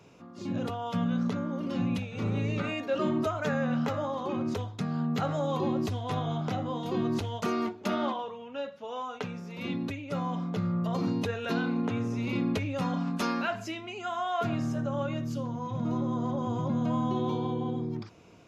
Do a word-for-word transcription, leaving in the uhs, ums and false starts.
چراغ خونه‌ای دلم داره هوا تو هوا تو هوا تو بارون پاییزی بیا آخ دلانگیزی بیا وقتی میای صدای تو